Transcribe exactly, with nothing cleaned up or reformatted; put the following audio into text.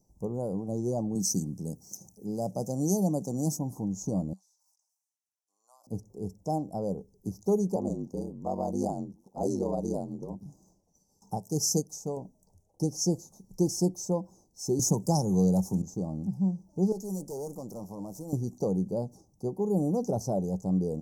por una, una idea muy simple. La paternidad y la maternidad son funciones. Están, a ver, históricamente va variando, ha ido variando a qué sexo, qué sexo, qué sexo se hizo cargo de la función. Uh-huh. Eso tiene que ver con transformaciones históricas que ocurren en otras áreas también.